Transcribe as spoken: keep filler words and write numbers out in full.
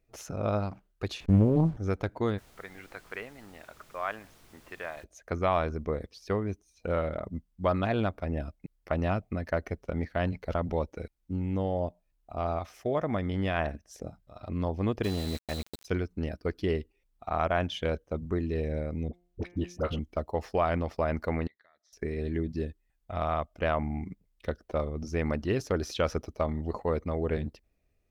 Ца почему за такой промежуток времени актуальность не теряется? Казалось бы, все ведь, э, банально понятно. Понятно, как эта механика работает. Но, а, форма меняется, а, но внутренняя механика абсолютно нет. Окей, а раньше это были, ну, такие, скажем так, оффлайн оффлайн коммуникации. Люди, а, прям как-то вот взаимодействовали. Сейчас это там выходит на уровень